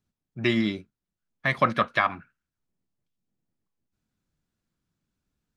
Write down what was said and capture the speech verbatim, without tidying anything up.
ดีให้คนจดจำ